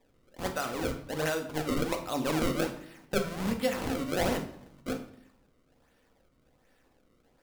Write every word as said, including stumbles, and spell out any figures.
Helt ærlig, eller helt mange andre måter. Det er ikke helt bra igjen.